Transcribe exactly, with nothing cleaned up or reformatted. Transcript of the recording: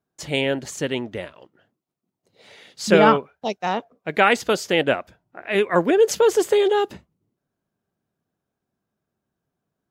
tanned sitting down. So yeah, like that. A guy's supposed to stand up. Are women supposed to stand up?